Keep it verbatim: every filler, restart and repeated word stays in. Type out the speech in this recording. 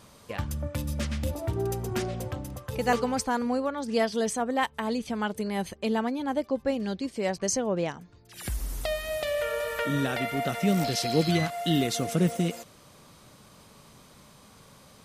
¿Qué tal? ¿Cómo están? Muy buenos días. Les habla Alicia Martínez. En la mañana de COPE, Noticias de Segovia. La Diputación de Segovia les ofrece